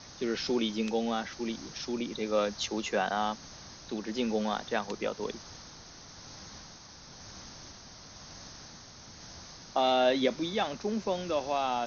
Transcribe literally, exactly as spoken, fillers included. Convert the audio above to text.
就是梳理进攻啊，梳理梳理这个球权啊，组织进攻啊，这样会比较多一些。呃，也不一样，中锋的话。